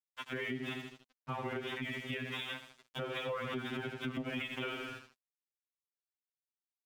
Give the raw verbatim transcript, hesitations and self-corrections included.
Aber es gilt jetzt, das heute zu berichten.